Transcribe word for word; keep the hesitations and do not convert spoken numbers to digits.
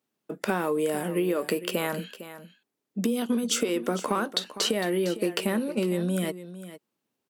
par wiye aryo keken. Byek me cweyo bakot tye aryo keken i wi meja.